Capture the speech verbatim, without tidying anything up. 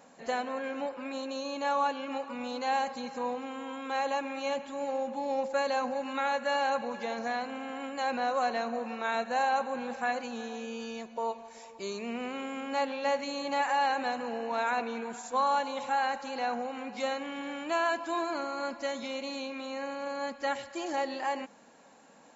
فَتَنُوا الْمُؤْمِنِينَ وَالْمُؤْمِنَاتِ ثُمَّ لَمْ يَتُوبُوا فَلَهُمْ عَذَابُ جَهَنَّمَ وَلَهُمْ عَذَابُ الْحَرِيقِ. إِنَّ الَّذِينَ آمَنُوا وَعَمِلُوا الصَّالِحَاتِ لَهُمْ جَنَّاتٌ تَجْرِي مِن تَحْتِهَا الْأَنْهَارُ